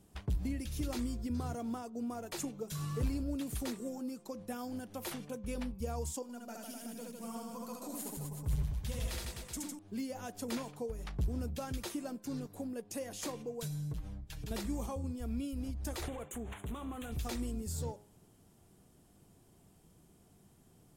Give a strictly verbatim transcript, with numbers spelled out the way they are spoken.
Dili kila miji mara magu mara chuga. Elimu ni ufunguo, niko down na tafuta game jao, so na baki underground waka kufa. Yeah, lia acha unoko we. Unadhani kila mtu nakumletea shobo we. Najua hauniamini itakuwa tu, mama nanithamini so